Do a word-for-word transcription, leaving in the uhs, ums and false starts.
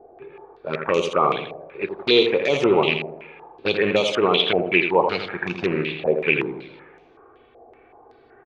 uh, pro-Starlink. It's clear to everyone that industrialized countries will have to continue to take the lead.